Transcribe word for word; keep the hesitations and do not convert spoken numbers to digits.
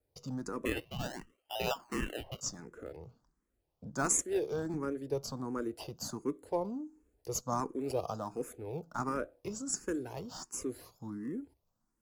die Mitarbeiter erzählen können. Dass wir irgendwann wieder zur Normalität zurückkommen, das war unser aller Hoffnung, aber ist es vielleicht zu früh?